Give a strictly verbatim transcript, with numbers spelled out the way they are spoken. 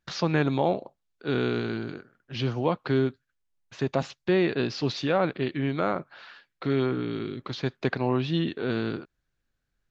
Personnellement, euh, je vois que cet aspect euh, social et humain que, que cette technologie euh,